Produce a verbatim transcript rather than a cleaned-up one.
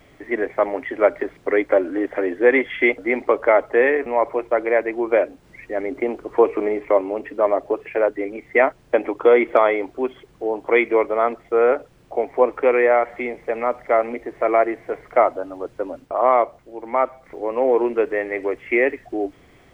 zile s-a muncit la acest proiect al digitalizării și, din păcate, nu a fost agreat de guvern. Și amintim că fostul ministru al muncii, doamna Costu, și-a dat demisia pentru că i s-a impus un proiect de ordonanță conform căruia fi însemnat ca anumite salarii să scadă în învățământ. A urmat o nouă rundă de negocieri cu